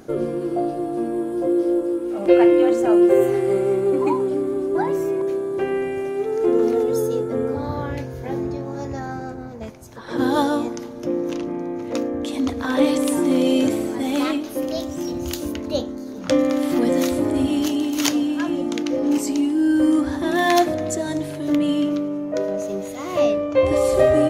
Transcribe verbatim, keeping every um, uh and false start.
Oh, cut yourselves. What? You receive the card from Joanna. Let's go. How can I say thanks for the things you have done for me? What's inside? The